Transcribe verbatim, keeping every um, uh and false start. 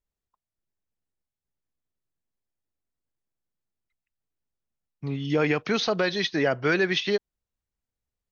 Ya yapıyorsa bence işte ya böyle bir şey